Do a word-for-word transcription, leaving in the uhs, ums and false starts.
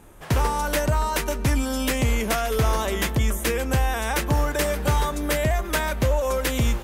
काल रात दिल्ली हलाई किसने गुड़गांव में मैं गोली